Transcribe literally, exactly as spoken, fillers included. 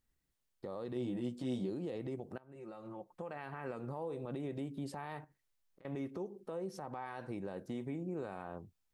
Trời ơi, đi đi chi dữ vậy, đi một năm đi lần, một tối đa hai lần thôi mà đi đi chi xa. Em đi tuốt tới Sapa thì là chi phí là